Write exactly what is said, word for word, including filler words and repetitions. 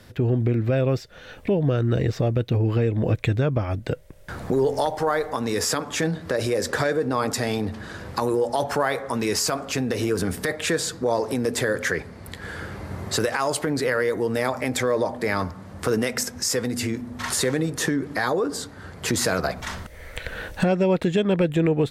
بالفيروس رغم أن إصابته غير مؤكدة بعد. We will operate on the assumption that he has COVID nineteen and we will operate on the assumption that he was infectious while in the territory. So the Alice Springs area will now enter a lockdown for the next seventy-two hours to Saturday. هذا وتجنبت جنوب